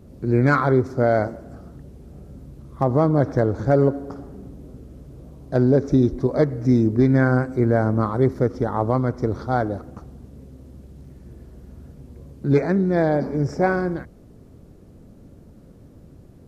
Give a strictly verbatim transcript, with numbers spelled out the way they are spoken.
لنعرف عظمة الخلق التي تؤدي بنا إلى معرفة عظمة الخالق، لأن الإنسان